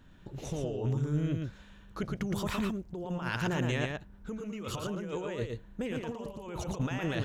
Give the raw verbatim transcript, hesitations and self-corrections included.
โหมึงคือคือดูเขาทำตัวหมาขนาดเนี้ยคือมึงดีกว่าเขาตั้งเยอะเว้ยไม่เดี๋ยวต้องลงตัวไปคบกับแม่งเลย